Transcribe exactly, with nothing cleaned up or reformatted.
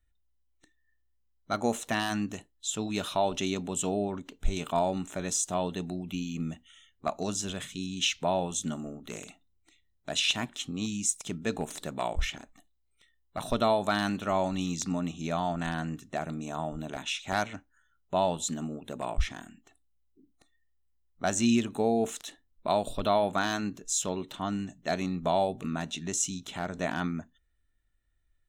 و گفتند سوی خواجه بزرگ پیغام فرستاده بودیم و عذر خیش باز نموده و شک نیست که بگفته باشد و خداوند را نیز منهیانند در میان لشکر باز نموده باشند. وزیر گفت با خداوند سلطان در این باب مجلسی کرده ام